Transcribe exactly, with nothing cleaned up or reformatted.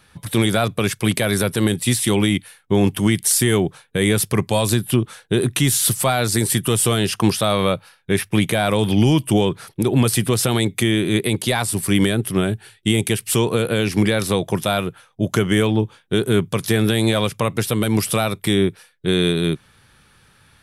oportunidade para explicar exatamente isso. Eu li um tweet seu a esse propósito, que isso se faz em situações, como estava a explicar, ou de luto, ou uma situação em que, em que há sofrimento, não é? E em que as pessoas, as mulheres, ao cortar o cabelo, pretendem elas próprias também mostrar que...